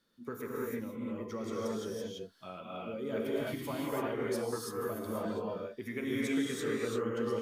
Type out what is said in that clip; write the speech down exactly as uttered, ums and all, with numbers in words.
perfect, you know, it draws your attention. Uh, uh, yeah, if you keep flying right now, it's perfectly fine as well. Uh, if you're going to use crickets or